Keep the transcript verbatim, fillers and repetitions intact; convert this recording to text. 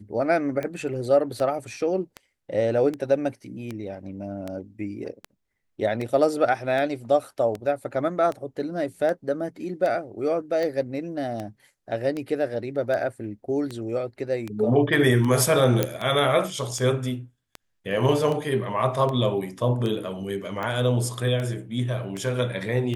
وانا ما بحبش الهزار بصراحه في الشغل. آه، لو انت دمك تقيل يعني ما بي يعني خلاص بقى احنا يعني في ضغطه وبتاع، فكمان بقى هتحط لنا افات دمها تقيل بقى ويقعد بقى يغني لنا اغاني كده غريبه بقى في الكولز ويقعد كده يكرر. وممكن ي- مثلا انا عارف الشخصيات دي، يعني مثلا ممكن يبقى معاه طبلة ويطبل، او يبقى معاه آلة موسيقية يعزف بيها او يشغل اغاني